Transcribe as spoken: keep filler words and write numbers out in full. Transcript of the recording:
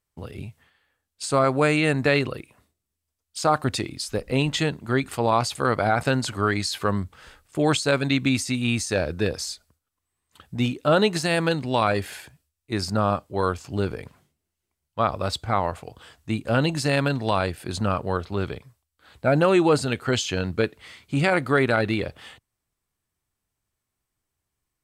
so I weigh in daily. Socrates, the ancient Greek philosopher of Athens, Greece, from four seventy B C E said this: "The unexamined life is not worth living." Wow, that's powerful. The unexamined life is not worth living. Now, I know he wasn't a Christian, but he had a great idea.